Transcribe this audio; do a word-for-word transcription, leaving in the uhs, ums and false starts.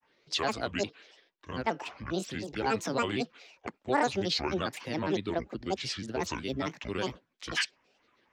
čas, aby tak my si zbilancovali a porozmýšľali nad schémami do roku dvetisícdvadsaťjeden, ktoré